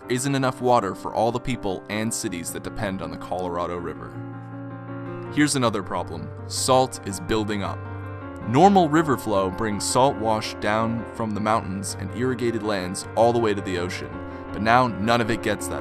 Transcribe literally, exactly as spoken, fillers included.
isn't enough water for all the people and cities that depend on the Colorado River. Here's another problem. Salt is building up. Normal river flow brings salt wash down from the mountains and irrigated lands all the way to the ocean, but now none of it gets that